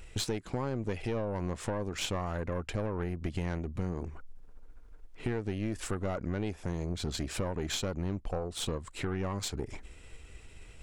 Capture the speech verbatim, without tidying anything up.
As they climbed the hill on the farther side, artillery began to boom. Here the youth forgot many things as he felt a sudden impulse of curiosity.